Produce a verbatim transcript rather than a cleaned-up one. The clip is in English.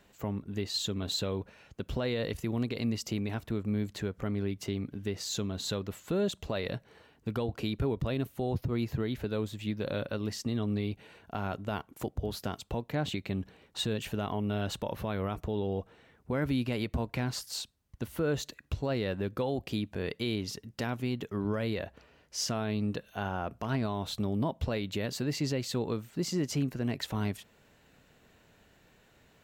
from this summer. So the player, if they want to get in this team, they have to have moved to a Premier League team this summer. So the first player, the goalkeeper, we're playing a four three three. For those of you that are, are listening on the uh, That Football Stats podcast, you can search for that on uh, Spotify or Apple or wherever you get your podcasts. The first player, the goalkeeper, is David Raya, signed uh, by Arsenal, not played yet. So this is a sort of this is a team for the next five.